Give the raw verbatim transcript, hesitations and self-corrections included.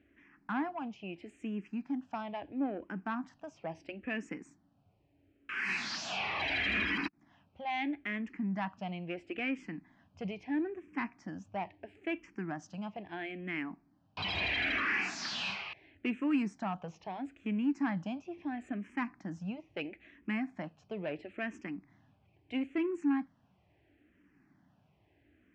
I want you to see if you can find out more about this rusting process. Plan and conduct an investigation to determine the factors that affect the rusting of an iron nail. Before you start this task, you need to identify some factors you think may affect the rate of rusting. Do things like